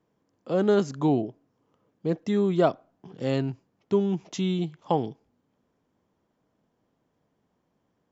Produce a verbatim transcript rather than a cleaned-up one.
Ernest Goh Matthew Yap and Tung Chye Hong